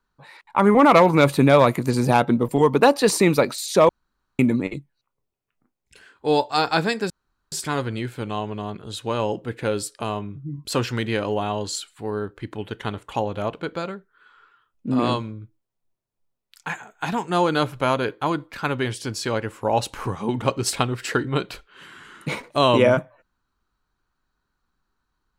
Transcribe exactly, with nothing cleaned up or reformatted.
I mean, we're not old enough to know like if this has happened before, but that just seems like so to me. Well, I, I think this is kind of a new phenomenon as well because um, mm-hmm. social media allows for people to kind of call it out a bit better. Mm-hmm. Um, I I don't know enough about it. I would kind of be interested to see like if Ross Perot got this kind of treatment. Um, yeah.